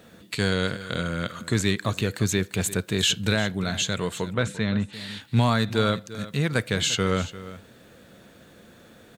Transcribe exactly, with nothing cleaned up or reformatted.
A közé, aki a közétkeztetés drágulásáról fog beszélni, majd érdekes